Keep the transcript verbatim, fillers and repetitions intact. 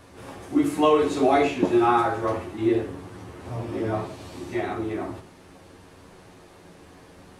We floated so oysters in ours right at the end. Oh, you know, yeah, I mean, you know.